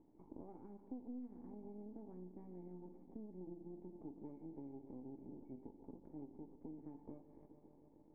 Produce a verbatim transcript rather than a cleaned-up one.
Well, I think, yeah, I remember one time when I was too lazy to cook, wasn't very, very lazy to cook. I just didn't have the